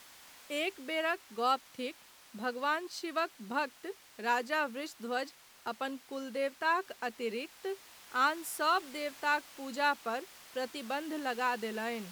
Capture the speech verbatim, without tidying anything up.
एक बेरक गप थिक भगवान शिवक भक्त राजा वृषध्वज अपन कुलदेवताक अतिरिक्त आन सभ देवताक पूजा पर प्रतिबन्ध लगा देलनि।